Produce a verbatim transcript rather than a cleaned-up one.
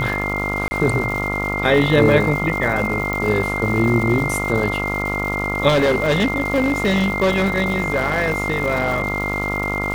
Aí já é, é mais complicado. É, fica meio, meio distante. Olha, a gente pode fazer assim, a gente pode organizar, sei lá,